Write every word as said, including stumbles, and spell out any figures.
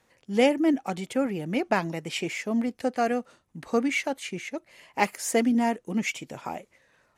লেরম্যান অডিটোরিয়ামে বাংলাদেশের সমৃদ্ধতর ভবিষ্যৎ শীর্ষক এক সেমিনার অনুষ্ঠিত হয়।